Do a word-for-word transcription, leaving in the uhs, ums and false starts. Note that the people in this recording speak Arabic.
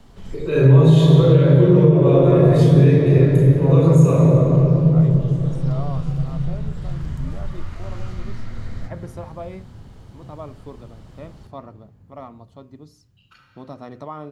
الماتش فجأة كله ورا بعض مفيش بريك يعني الموضوع كان صعب. ايوه بس اه انا فاهم ف- لعب الكوره بقى يعني بص، بحب الصراحه بقى ايه، المتعه بقى الفرجه بقى، أنت فاهم، تتفرج بقى تتفرج على الماتشات دي بص، متعه تانية طبعا.